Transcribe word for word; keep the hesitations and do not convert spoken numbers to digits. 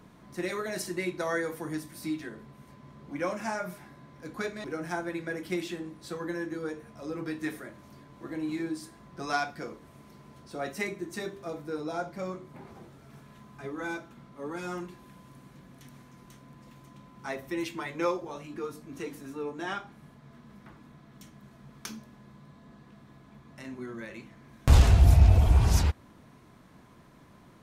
Today we're going to sedate Dario for his procedure. We don't have equipment, we don't have any medication, so we're going to do it a little bit different. We're going to use the lab coat. So I take the tip of the lab coat, I wrap around, I finish my note while he goes and takes his little nap, and we're ready.